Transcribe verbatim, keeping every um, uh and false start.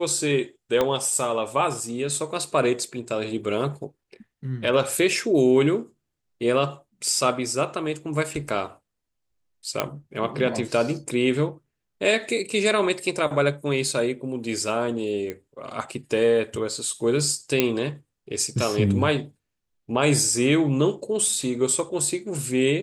você der uma sala vazia, só com as paredes pintadas de branco, Hum. ela fecha o olho e ela sabe exatamente como vai ficar, sabe? É uma criatividade Nossa. incrível. É que, que geralmente quem trabalha com isso aí, como design, arquiteto, essas coisas, tem, né? Esse talento. Sim. Mas, mas eu não consigo, eu só consigo ver